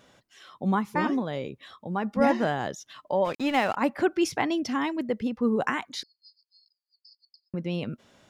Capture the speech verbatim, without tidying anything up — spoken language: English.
or my family right. or my brothers yeah. or, you know, I could be spending time with the people who actually with me